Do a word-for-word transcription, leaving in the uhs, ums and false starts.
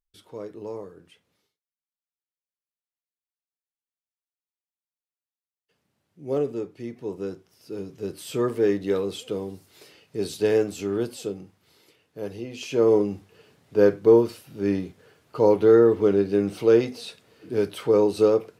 is quite large. One of the people that uh, that surveyed Yellowstone is Dan Zuritzen, and he's shown that both the caldera, when it inflates, it swells up,